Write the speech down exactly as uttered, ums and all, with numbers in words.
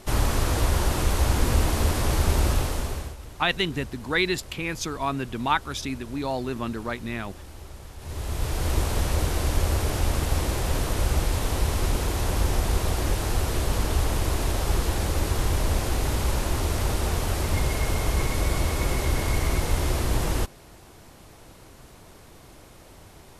I think that the greatest cancer on the democracy that we all live under right now